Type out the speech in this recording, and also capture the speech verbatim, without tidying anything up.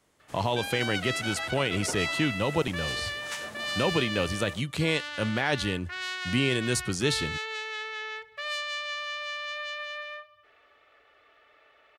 a Hall of Famer and get to this point. He said, Q, nobody knows. Nobody knows. He's like, you can't imagine being in this position.